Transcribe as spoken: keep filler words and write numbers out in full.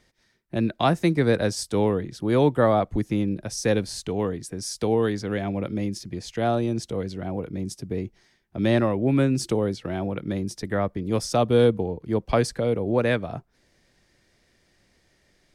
And I think of it as stories. We all grow up within a set of stories. There's stories around what it means to be Australian, stories around what it means to be a man or a woman, stories around what it means to grow up in your suburb or your postcode or whatever.